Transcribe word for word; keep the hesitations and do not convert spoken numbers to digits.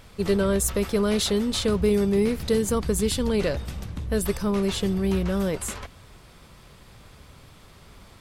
He denies speculation she'll be removed as opposition leader as the coalition reunites.